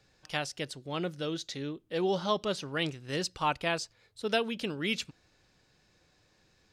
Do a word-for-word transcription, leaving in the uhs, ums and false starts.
podcast gets one of those two, it will help us rank this podcast so that we can reach